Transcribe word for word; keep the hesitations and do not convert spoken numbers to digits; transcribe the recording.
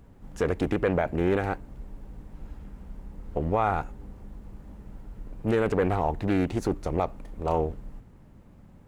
เศรษฐกิจที่เป็นแบบนี้นะฮะผมว่านี่น่าจะเป็นทางออกที่ดีที่สุดสำหรับเรา